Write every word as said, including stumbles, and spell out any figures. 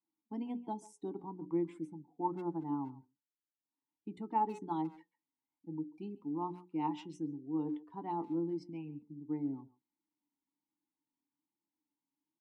When he had thus stood upon the bridge for some quarter of an hour, he took out his knife, and with deep, rough gashes in the wood, cut out Lily's name from the rail.